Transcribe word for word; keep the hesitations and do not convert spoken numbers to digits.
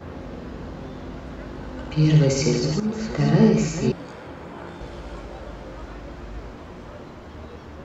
Первый сезон, вторая серия.